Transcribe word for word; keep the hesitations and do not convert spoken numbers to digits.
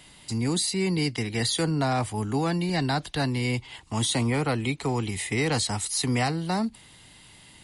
News ny délégation voalohany anatitra ny Monseigneur Luc Oliver Zavy tsy mialina